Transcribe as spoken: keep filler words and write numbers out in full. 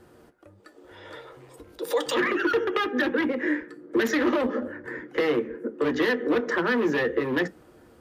The fourth time. Mexico. Okay, legit. What time is it in Mexico?